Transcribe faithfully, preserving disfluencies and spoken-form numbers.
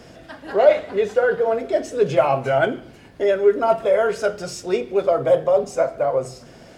right? You start going, it gets the job done. And we're not there except to sleep with our bed bugs. That, that was